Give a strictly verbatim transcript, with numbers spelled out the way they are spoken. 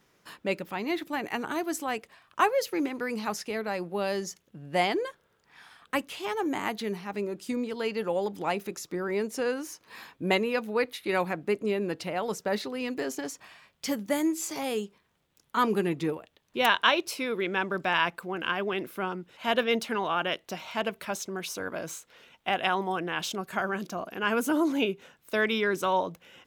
make a financial plan. And I was like, I was remembering how scared I was then. I can't imagine having accumulated all of life experiences, many of which, you know, have bitten you in the tail, especially in business, to then say, I'm going to do it. Yeah, I too remember back when I went from head of internal audit to head of customer service at Alamo and National Car Rental. And I was only thirty years old.